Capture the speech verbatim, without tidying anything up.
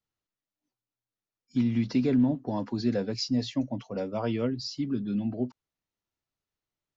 Il lutte également pour imposer la vaccination contre la variole, cible de nombreux projets.